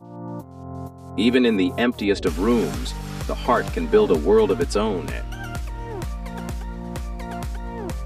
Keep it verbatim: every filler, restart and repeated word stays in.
Even in the emptiest of rooms, the heart can build a world of its own.